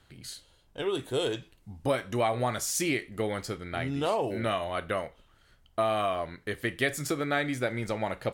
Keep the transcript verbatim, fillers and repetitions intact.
piece. It really could. But do I want to see it go into the nineties? No. No, I don't. Um, if it gets into the nineties, that means I want a couple